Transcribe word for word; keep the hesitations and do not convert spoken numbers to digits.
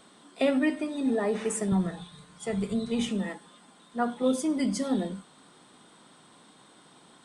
Everything in life is a novel, said the Englishman, now closing the journal.